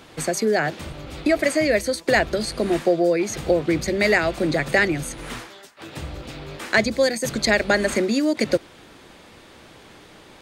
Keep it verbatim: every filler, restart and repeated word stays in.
esa ciudad y ofrece diversos platos como po' boys o ribs enmelados con Jack Daniels. Allí podrás escuchar bandas en vivo que tocan